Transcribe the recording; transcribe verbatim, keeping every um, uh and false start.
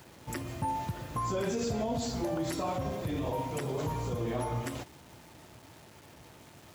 So as a small school, we started in October, so we have